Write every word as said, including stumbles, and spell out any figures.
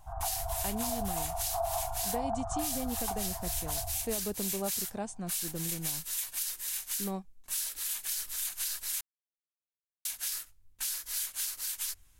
Они не мои. Да и детей я никогда не хотел. Ты об этом была прекрасно осведомлена. Но...